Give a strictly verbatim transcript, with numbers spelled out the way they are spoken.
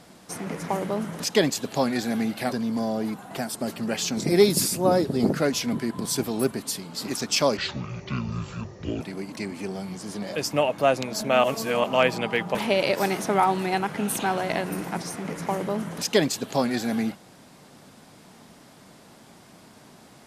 I think it's horrible. It's getting to the point, isn't it? I mean, you can't anymore, you can't smoke in restaurants. It is slightly encroaching on people's civil liberties. It's a choice. What you do with your body, what you do with your lungs, isn't it? It's not a pleasant smell until it lies in a big pot. I hate it when it's around me and I can smell it, and I just think it's horrible. It's getting to the point, isn't it? I mean,